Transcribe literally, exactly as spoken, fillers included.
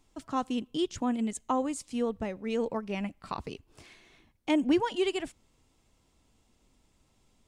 of coffee in each one and is always fueled by real organic coffee. And we want you to get a